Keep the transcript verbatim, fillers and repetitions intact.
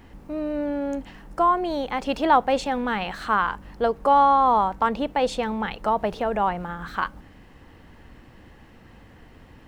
อืมก็มีอาทิตย์ที่เราไปเชียงใหม่ค่ะแล้วก็ตอนที่ไปเชียงใหม่ก็ไปเที่ยวดอยมาค่ะ